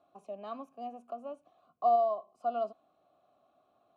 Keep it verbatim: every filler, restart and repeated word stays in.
relacionamos con esas cosas o solo los